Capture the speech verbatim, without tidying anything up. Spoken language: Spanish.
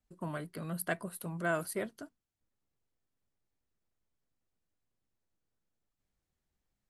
como el que uno está acostumbrado, ¿cierto?